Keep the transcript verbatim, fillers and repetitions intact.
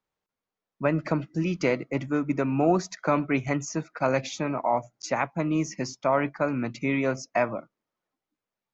When completed, it will be the most comprehensive collection of Japanese historical materials ever.